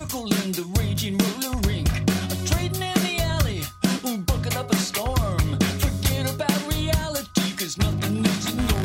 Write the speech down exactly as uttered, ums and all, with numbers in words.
In the raging roller rink, trading in the alley, bucking up a storm. Forget about reality, cause nothing is normal.